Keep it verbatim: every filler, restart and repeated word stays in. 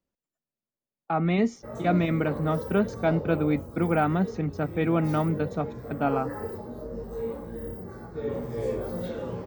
A més, hi ha membres nostres que han traduït programes sense fer-ho en nom de Softcatalà.